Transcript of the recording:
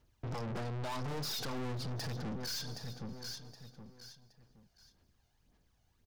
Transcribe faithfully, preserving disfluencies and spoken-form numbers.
by novel stoneworking techniques.